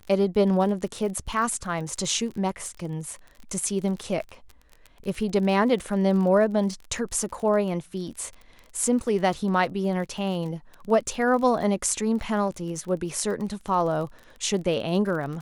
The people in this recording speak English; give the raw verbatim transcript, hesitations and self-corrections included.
It had been one of the kid's pastimes to shoot Mexicans to see them kick. If he demanded from them moribund terpsichorean feats, simply that he might be entertained, what terrible and extreme penalties would be certain to follow should they anger him.